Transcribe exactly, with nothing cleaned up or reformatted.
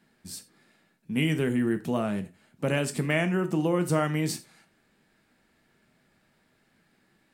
Neither, he replied, but as commander of the Lord's armies,